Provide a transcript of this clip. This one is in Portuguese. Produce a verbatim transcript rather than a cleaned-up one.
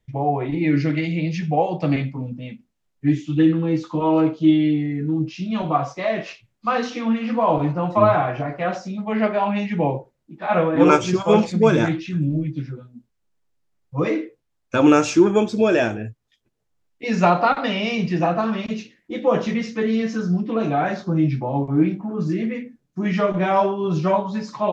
Bom, aí eu joguei handball também por um tempo. Eu estudei numa escola que não tinha o basquete, mas tinha o handball. Então eu falei, Sim. ah, já que é assim, eu vou jogar um handball. E, cara, é Estamos na outro chuva, vamos esporte que se eu me molhar. diverti muito jogando. Oi? Estamos na chuva, vamos se molhar, né? Exatamente, exatamente. E, pô, tive experiências muito legais com handball. Eu, inclusive, fui jogar os jogos escolares